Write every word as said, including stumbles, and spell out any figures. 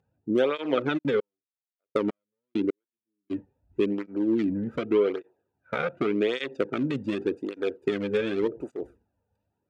ñalawma hande o asamanowi no waɗi hendu nduwi wifa doole haa tolne capanɗe jeetati e nder temedere waktu fof